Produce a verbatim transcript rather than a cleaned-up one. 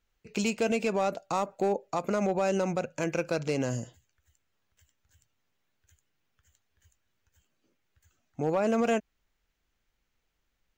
Click करने के बाद आपको अपना मोबाइल नंबर एंटर कर देना है। Mobile number